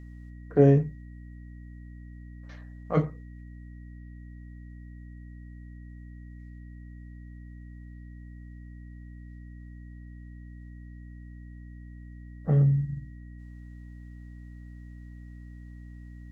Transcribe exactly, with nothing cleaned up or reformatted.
Ok. Ok. Hum.